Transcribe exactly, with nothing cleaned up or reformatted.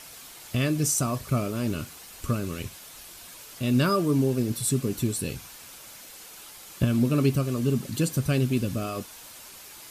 and the South Carolina primary. And now we're moving into Super Tuesday. And we're going to be talking a little bit, just a tiny bit about